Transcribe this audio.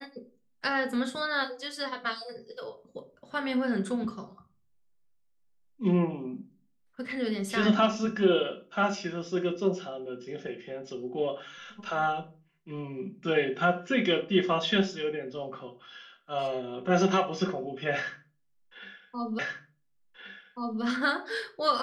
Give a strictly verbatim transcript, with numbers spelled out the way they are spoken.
呃，怎么说呢？就是还蛮画画面会很重口嘛，嗯，会看着有点其吓人。实它是个，它其实是个正常的警匪片，只不过它，嗯，对，它这个地方确实有点重口，呃，但是它不是恐怖片。好吧，好吧，我